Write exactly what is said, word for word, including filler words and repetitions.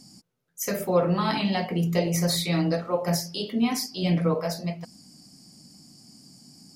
Se forma en la cristalización de rocas ígneas y en rocas metálicas.